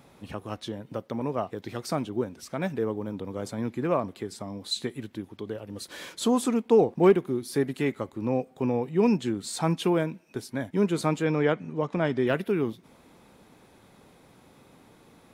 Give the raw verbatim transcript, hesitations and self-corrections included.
ひゃくはちえんだったものが、えー、とひゃくさんじゅうごえんですかね、れいわごねんどの概算要求ではあの計算をしているということであります。そうすると、防衛力整備計画のこのよんじゅうさんちょうえんですね、よんじゅうさんちょうえんのや枠内でやり取りを